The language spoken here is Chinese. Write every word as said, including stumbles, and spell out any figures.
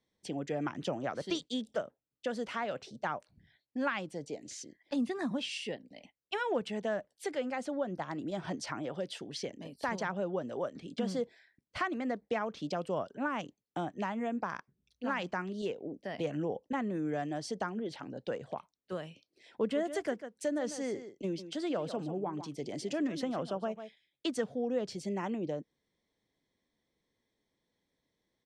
情我觉得蛮重要的。第一个就是他有提到 LINE 这件事。哎、欸，你真的很会选哎、欸，因为我觉得这个应该是问答里面很常也会出现的，大家会问的问题，就是它里面的标题叫做 LINE， 呃，男人把 LINE 当业务联络，那女人呢是当日常的对话。对，我觉得这个真的是女，就是有时候我们会忘记这件事，就是女生有时候会一直忽略，其实男女的